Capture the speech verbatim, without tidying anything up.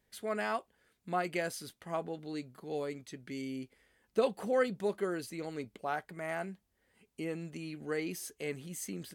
Next one out, my guess is probably going to be, though Cory Booker is the only black man in the race, and he seems